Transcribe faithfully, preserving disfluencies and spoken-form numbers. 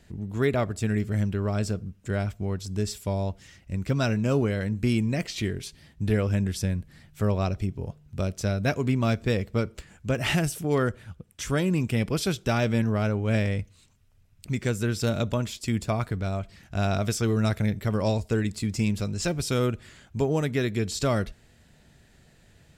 Great opportunity for him to rise up draft boards this fall and come out of nowhere and be next year's Darrell Henderson for a lot of people. But uh, that would be my pick. But but as for training camp, let's just dive in right away, because there's a, a bunch to talk about. Uh, obviously, we're not going to cover all thirty-two teams on this episode, but want to get a good start.